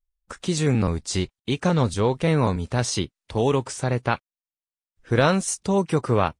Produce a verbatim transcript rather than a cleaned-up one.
基準のうち、以下の条件を満たし、登録された。フランス当局は、